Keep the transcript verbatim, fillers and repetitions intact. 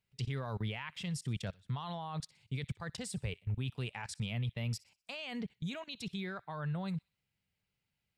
to hear our reactions to each other's monologues, you get to participate in weekly Ask Me Anythings, and you don't need to hear our annoying